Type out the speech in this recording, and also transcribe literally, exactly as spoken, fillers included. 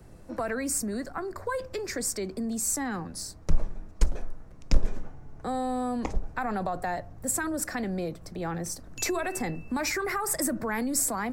Buttery smooth. I'm quite interested in these sounds. Um, I don't know about that. The sound was kind of mid, to be honest. two out of ten. Mushroom House is a brand new slime